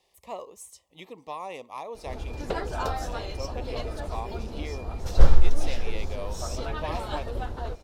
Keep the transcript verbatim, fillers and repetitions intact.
coast. You can buy them. I was actually there's coffee here in San Diego. You buy them by the